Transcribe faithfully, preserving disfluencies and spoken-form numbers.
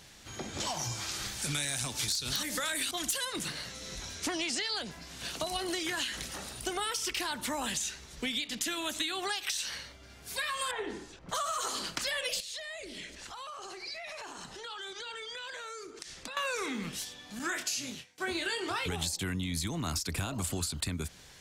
Oh. May I help you, sir? Hey, bro, I'm Tim from New Zealand. I won the, uh, the MasterCard prize. We get to tour with the All Blacks. Fellas! Oh, Danny Shee! Oh, yeah! Nonu, nonu, nonu! Boom! Richie! Bring it in, mate! Register and use your MasterCard before September